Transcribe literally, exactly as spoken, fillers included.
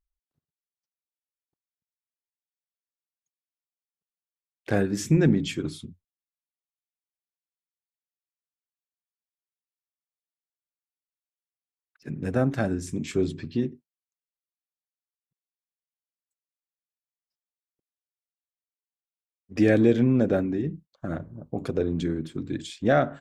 Telvisini de mi içiyorsun? Ya neden telvisini içiyoruz peki? Diğerlerinin neden değil? Ha, o kadar ince öğütüldüğü için. Ya